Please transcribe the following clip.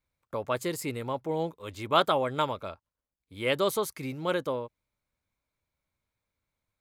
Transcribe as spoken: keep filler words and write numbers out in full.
लॅपटॉपाचेर cinema पळोवंक अजिबात आवडना म्हाका. येदोसो स्क्रीन मरे तो.